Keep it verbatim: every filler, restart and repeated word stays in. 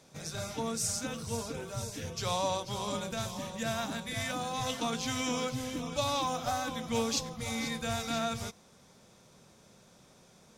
قصه خوردن جا موندن یعنی آقا جون با انگشت میدنم